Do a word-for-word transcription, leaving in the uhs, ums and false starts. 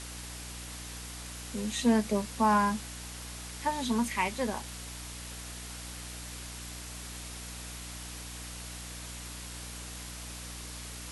红色的话，它是什么材质的？